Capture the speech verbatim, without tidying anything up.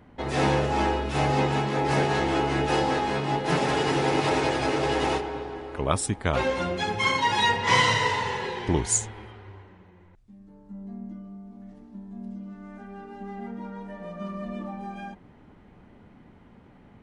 Klasika Plus.